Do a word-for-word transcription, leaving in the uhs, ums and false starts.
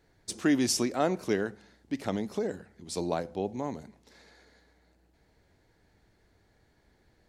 It's previously unclear, becoming clear. It was a light bulb moment.